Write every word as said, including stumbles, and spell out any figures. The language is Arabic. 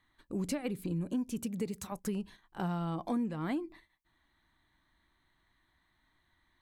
وتعرفي إنه أنت تقدري تعطي آه أونلاين